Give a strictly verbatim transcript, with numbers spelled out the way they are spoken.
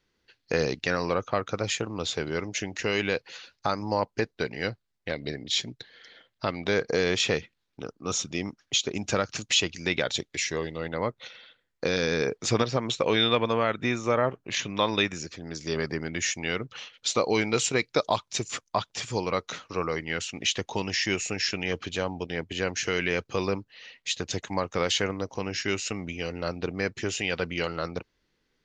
Ee, genel olarak arkadaşlarımla seviyorum. Çünkü öyle hem muhabbet dönüyor yani benim için hem de e, şey n- nasıl diyeyim işte interaktif bir şekilde gerçekleşiyor oyun oynamak. Ee, sanırsam mesela oyunun da bana verdiği zarar şundan dolayı dizi film izleyemediğimi düşünüyorum. Mesela oyunda sürekli aktif aktif olarak rol oynuyorsun. İşte konuşuyorsun, şunu yapacağım, bunu yapacağım, şöyle yapalım. İşte takım arkadaşlarınla konuşuyorsun, bir yönlendirme yapıyorsun ya da bir yönlendirme